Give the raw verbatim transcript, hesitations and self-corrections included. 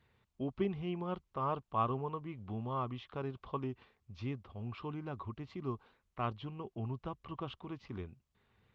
Oppenheimer তাঁর পারমাণবিক বোমা আবিষ্কারের ফলে যে ধ্বংসলীলা ঘটেছিল তার জন্য অনুতাপ প্রকাশ করেছিলেন।